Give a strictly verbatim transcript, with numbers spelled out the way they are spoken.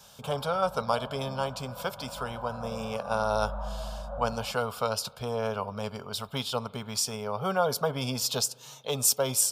he came to Earth. It might have been in nineteen fifty-three when the uh, when the show first appeared, or maybe it was repeated on the B B C, or who knows, maybe he's just in space